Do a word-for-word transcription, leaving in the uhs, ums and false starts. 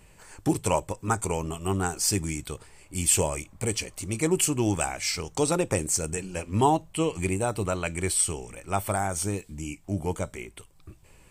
Purtroppo Macron non ha seguito i suoi precetti. Micheluzzo Duvascio, cosa ne pensa del motto gridato dall'aggressore, la frase di Ugo Capeto?